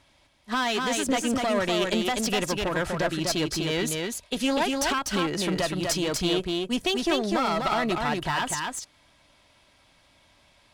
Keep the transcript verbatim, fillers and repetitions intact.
Hi, Hi, this is this Megan Cloherty, investigative, investigative reporter, reporter for W T O P News. News. If you like, if you like top, top news from W T O P, we think, we think you'll love our new podcast. podcast.